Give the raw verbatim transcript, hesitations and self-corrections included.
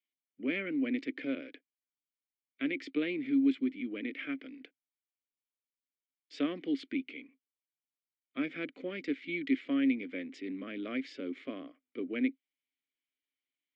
where and when it occurred, and explain who was with you when it happened. Sample speaking. I've had quite a few defining events in my life so far, but when it